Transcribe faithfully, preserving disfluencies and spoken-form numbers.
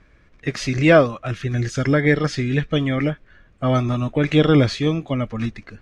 Exiliado al finalizar la Guerra Civil Española, abandonó cualquier relación con la política.